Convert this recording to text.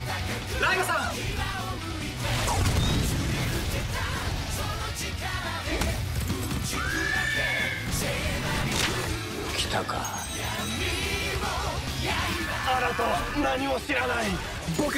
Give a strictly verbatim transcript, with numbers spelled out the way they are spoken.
ライガさん。来たか。あなたは何も知らない。僕